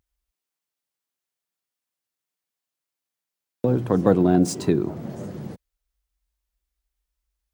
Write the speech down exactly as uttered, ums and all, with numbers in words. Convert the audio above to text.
Toward Borderlands two.